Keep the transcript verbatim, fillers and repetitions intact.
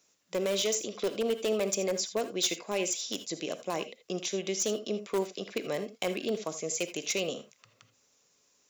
The measures include limiting maintenance work which requires heat to be applied, introducing improved equipment, and reinforcing safety training.